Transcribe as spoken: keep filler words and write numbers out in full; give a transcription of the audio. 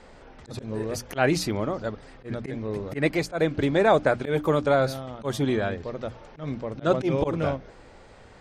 Es clarísimo, ¿no? No tengo duda. ¿Tiene que estar en primera o te atreves con otras no, posibilidades? No me importa. No me importa. No Cuando te importa. Uno...